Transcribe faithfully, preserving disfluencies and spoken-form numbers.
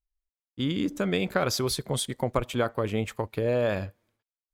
E também, cara, se você conseguir compartilhar com a gente qualquer